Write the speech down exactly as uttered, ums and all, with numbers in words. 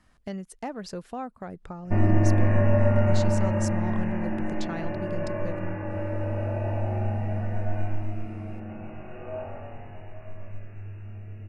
And it's ever so far, cried Polly in despair, as she saw the small underlip of the child begin to quiver.